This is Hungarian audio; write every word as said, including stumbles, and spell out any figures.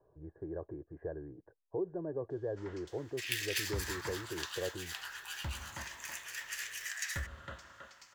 Hétféra képviselőit. Hozza meg a közeljövő pontos üzleti döntéseit és stratégiát.